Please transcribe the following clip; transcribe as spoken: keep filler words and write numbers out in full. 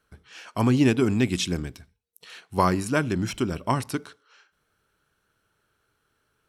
Ama yine de önüne geçilemedi. Vaizlerle müftüler artık